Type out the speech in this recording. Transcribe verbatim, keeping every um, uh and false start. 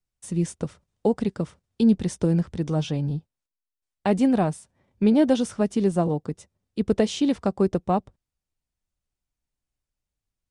свистов, окриков и непристойных предложений. Один раз меня даже схватили за локоть и потащили в какой-то паб,